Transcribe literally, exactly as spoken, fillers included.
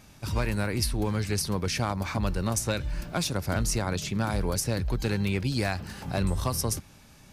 أخبار أن رئيس مجلس النواب الشعب محمد الناصر أشرف أمس على اجتماع رؤساء الكتل النيابية المخصص